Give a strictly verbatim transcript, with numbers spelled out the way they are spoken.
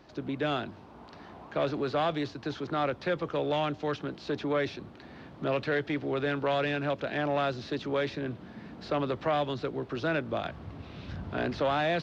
to be done, because it was obvious that this was not a typical law enforcement situation. Military people were then brought in, helped to analyze the situation and some of the problems that were presented by it. And so I asked